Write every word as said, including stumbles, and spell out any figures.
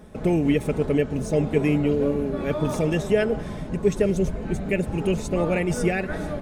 Estou e afetou também a produção um bocadinho, a produção deste ano, e depois temos uns, uns pequenos produtores que estão agora a iniciar,